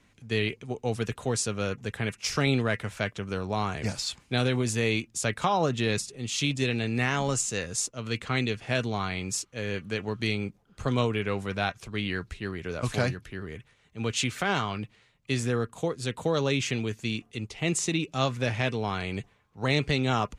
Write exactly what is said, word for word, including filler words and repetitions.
they over the course of a the kind of train wreck effect of their lives. Yes. Now, there was a psychologist, and she did an analysis of the kind of headlines uh, that were being promoted over that three-year period or that okay. four-year period. And what she found is there was a correlation with the intensity of the headline ramping up